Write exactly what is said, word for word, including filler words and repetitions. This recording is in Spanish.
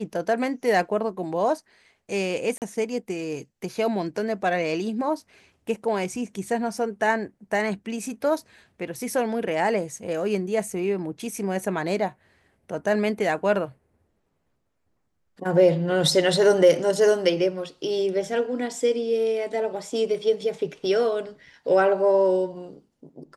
Y totalmente de acuerdo con vos. Eh, esa serie te, te lleva un montón de paralelismos que es como decís, quizás no son tan, tan explícitos, pero sí son muy reales. Eh, hoy en día se vive muchísimo de esa manera. Totalmente de acuerdo. A ver, no sé, no sé dónde, no sé dónde iremos. ¿Y ves alguna serie de algo así de ciencia ficción o algo